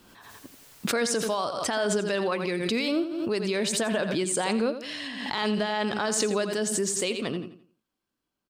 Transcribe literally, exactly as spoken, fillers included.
First of all, tell us a bit what you're doing with your startup Ysango, and then also what does this statement